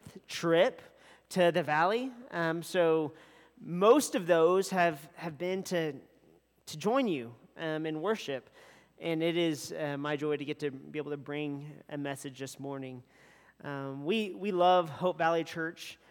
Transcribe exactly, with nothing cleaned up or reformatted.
trip to the valley. Um, so most of those have, have been to, to join you um, in worship. And it is uh, my joy to get to be able to bring a message this morning. Um, we, we love Hope Valley Church.